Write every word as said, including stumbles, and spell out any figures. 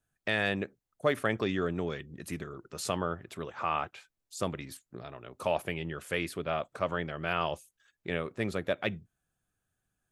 And quite frankly, you're annoyed. It's either the summer, it's really hot, somebody's, I don't know, coughing in your face without covering their mouth, you know, things like that. I